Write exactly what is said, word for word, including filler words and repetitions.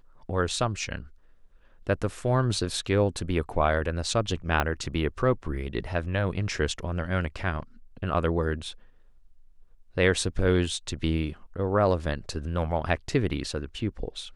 or assumption, that the forms of skill to be acquired and the subject matter to be appropriated have no interest on their own account. In other words, they are supposed to be irrelevant to the normal activities of the pupils.